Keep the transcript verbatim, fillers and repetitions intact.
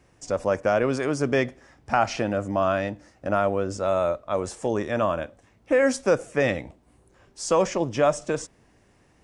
stuff like that. It was, it was a big passion of mine, and I was, uh, I was fully in on it. Here's the thing. Social justice,